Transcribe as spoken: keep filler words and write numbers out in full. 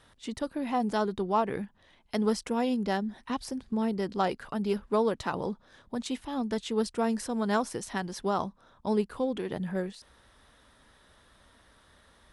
She took her hands out of the water and was drying them absent-minded like on the roller towel when she found that she was drying someone else's hand as well, only colder than hers.